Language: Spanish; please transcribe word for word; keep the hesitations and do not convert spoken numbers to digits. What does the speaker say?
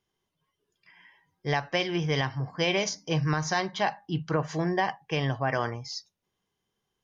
La pelvis de las mujeres es más ancha y profunda que en los varones.